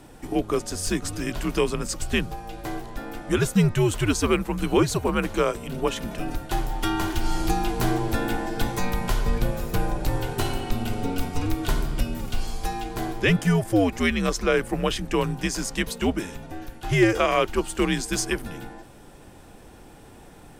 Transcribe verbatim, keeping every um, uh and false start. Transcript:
August sixth, twenty sixteen. You're listening to Studio seven from the Voice of America in Washington. Thank you for joining us live from Washington. This is Gibbs Dube. Here are our top stories this evening.